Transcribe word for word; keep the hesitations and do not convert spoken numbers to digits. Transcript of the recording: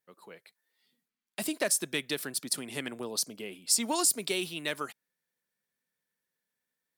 real quick. I think that's the big difference between him and Willis McGahee. See, Willis McGahee never